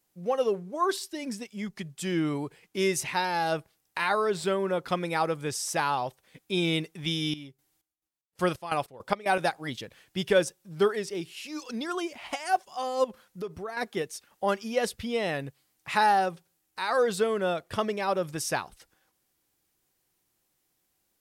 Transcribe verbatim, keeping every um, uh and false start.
one of the worst things that you could do is have Arizona coming out of the South in the for the Final Four, coming out of that region, because there is a huge, nearly half of the brackets on E S P N have Arizona coming out of the South.